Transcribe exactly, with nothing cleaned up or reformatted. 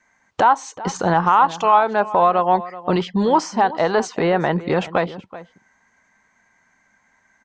Das ist eine haarsträubende Forderung, und ich muss Herrn Elles vehement widersprechen.